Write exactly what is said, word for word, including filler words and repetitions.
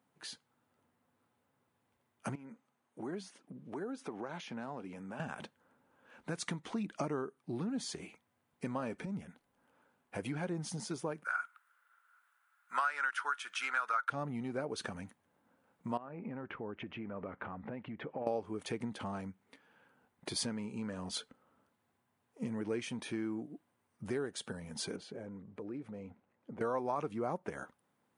I mean, where's where is the rationality in that? That's complete, utter lunacy, in my opinion. Have you had instances like that? my inner torch at gmail dot com, you knew that was coming. my inner torch at gmail dot com. Thank you to all who have taken time to send me emails in relation to their experiences. And believe me, there are a lot of you out there